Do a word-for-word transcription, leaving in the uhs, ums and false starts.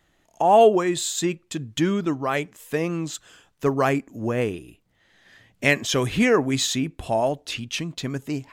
always seek to do the right things the right way. And so here we see Paul teaching Timothy